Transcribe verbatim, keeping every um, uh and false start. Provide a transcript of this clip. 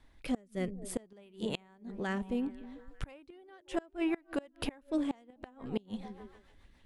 cousin," said Lady Anne, laughing. "Pray do not trouble your good careful head about me."